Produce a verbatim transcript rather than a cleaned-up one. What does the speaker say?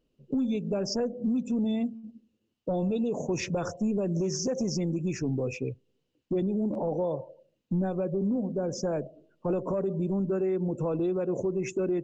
اون یک درصد میتونه عامل خوشبختی و لذت زندگیشون باشه. یعنی اون آقا نود و نه درصد حالا کار بیرون داره، مطالعه برای خودش داره،